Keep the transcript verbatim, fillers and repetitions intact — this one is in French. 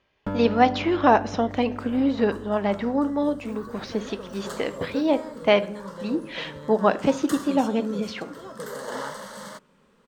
Les voitures sont incluses dans le déroulement d'une course cycliste préétablie pour faciliter l'organisation.